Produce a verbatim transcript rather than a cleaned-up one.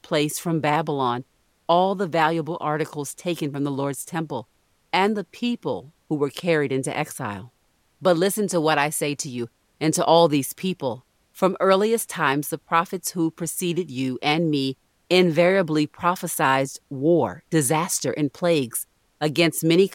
place from Babylon, all the valuable articles taken from the Lord's temple, and the people who were carried into exile. But listen to what I say to you and to all these people. From earliest times, the prophets who preceded you and me invariably prophesied war, disaster, and plagues against many